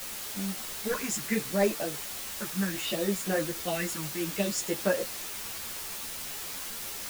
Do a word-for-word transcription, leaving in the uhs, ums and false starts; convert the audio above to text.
What is a good rate of, of no shows, no replies, or being ghosted? But